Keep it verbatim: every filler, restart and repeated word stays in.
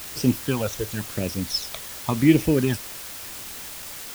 and fill us with their presence. How beautiful it is